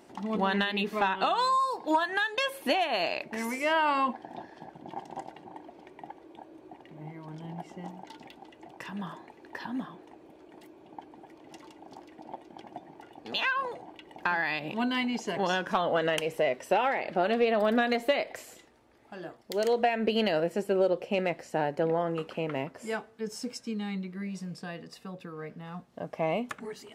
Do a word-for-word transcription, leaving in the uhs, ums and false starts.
one ninety-five. Oh, one ninety-six. There we go. There, one ninety-seven. Come on, come on. Meow. All right. one ninety-six. We'll call it one ninety-six. All right, Bonavita one ninety-six. Hello. Little Bambino. This is the little Chemex, uh, DeLonghi Chemex. Yep, it's sixty-nine degrees inside its filter right now. Okay. Where's the